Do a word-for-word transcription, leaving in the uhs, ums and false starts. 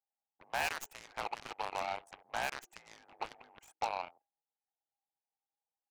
It matters to you how we live our lives. It matters to you the way we respond.